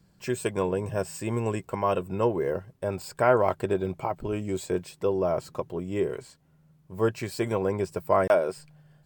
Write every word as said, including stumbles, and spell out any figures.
True signaling has seemingly come out of nowhere and skyrocketed in popular usage the last couple years. Virtue signaling is defined as